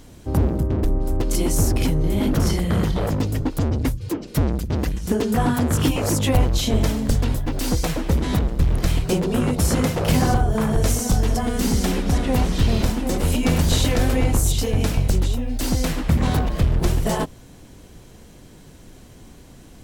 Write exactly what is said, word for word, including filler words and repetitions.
Disconnected. The lines keep stretching in muted colors. The lines keep stretching, futuristic.